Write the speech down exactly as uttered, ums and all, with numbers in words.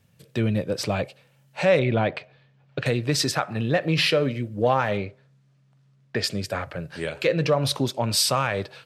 doing it that's like, hey, like, okay, this is happening. Let me show you why this needs to happen. Yeah. Getting the drama schools on side